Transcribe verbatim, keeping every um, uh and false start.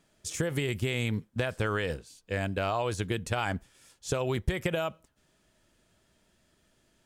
trivia game that there is, and uh, always a good time. So we pick it up.